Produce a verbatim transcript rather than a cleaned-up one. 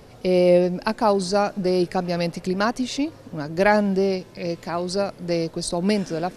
E a causa dei cambiamenti climatici, una grande causa di questo aumento della